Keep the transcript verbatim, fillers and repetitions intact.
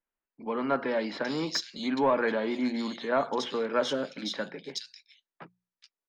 Borondatea izanik, Bilbo Harrera hiri bihurtzea oso erraza litzateke.